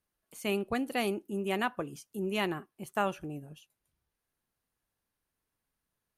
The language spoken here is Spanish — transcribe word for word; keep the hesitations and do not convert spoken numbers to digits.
Se encuentra en Indianápolis, Indiana, Estados Unidos.